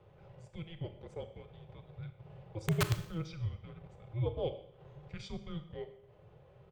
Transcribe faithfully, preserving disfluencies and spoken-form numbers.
ずっとにばんかさんばんにいたので、まあ、そこで悔しい部分でありますね。ただまあ、決勝というか、